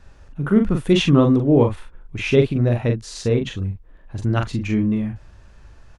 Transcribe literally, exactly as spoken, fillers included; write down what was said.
A group of fishermen on the wharf were shaking their heads sagely as Natty drew near.